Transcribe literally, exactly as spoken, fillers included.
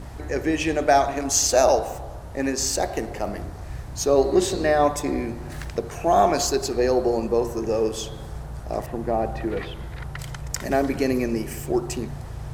a vision about himself and his second coming. So listen now to the promise that's available in both of those uh, from God to us. And I'm beginning in the fourteenth